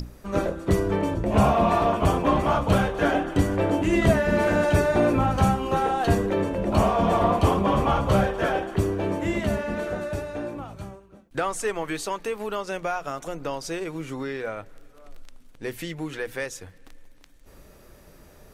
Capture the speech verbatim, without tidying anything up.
Dansez, mon vieux, sentez-vous dans un bar en train de danser et vous jouez. Euh, les filles bougent les fesses.